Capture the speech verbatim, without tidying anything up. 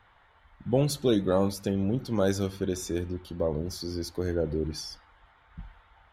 Bons playgrounds têm muito mais a oferecer do que balanços e escorregadores.